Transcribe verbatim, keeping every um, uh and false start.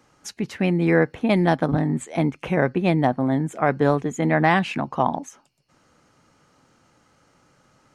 Between the European Netherlands and Caribbean Netherlands are billed as international calls.